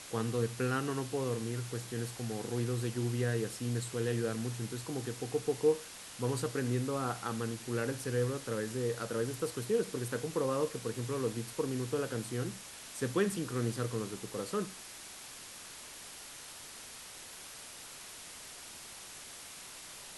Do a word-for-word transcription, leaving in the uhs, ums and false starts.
Cuando de plano no puedo dormir, cuestiones como ruidos de lluvia y así me suele ayudar mucho. Entonces como que poco a poco vamos aprendiendo a, a manipular el cerebro a través, de, a través de estas cuestiones, porque está comprobado que, por ejemplo, los beats por minuto de la canción se pueden sincronizar con los de tu corazón.